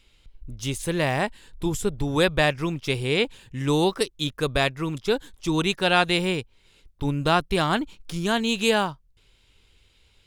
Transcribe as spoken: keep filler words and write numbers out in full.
जिसलै तुस दुए बैड्डरूम च हे, लोक इक बैड्डरूम च चोरी करा दे हे। तुं'दा ध्यान कि'यां नेईं गेआ?